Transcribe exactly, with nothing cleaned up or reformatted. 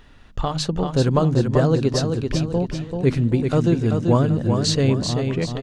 Possible that among the delegates of the people there can be other than one and the same object?